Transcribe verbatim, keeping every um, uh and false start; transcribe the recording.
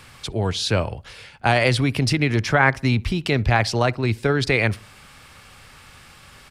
or so. Uh, as we continue to track the peak impacts likely Thursday and